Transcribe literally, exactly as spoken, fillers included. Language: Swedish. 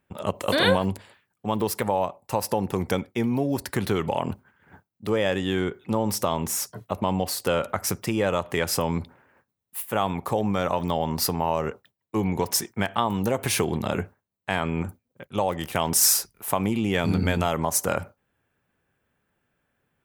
Att, att mm. om, man, om man då ska vara, ta ståndpunkten emot kulturbarn, då är det ju någonstans att man måste acceptera att det som framkommer av någon som har umgåtts med andra personer än Lagercrantz-familjen mm. med närmaste